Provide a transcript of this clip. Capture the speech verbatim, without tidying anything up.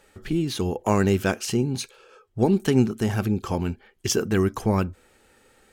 therapies or R N A vaccines, one thing that they have in common is that they require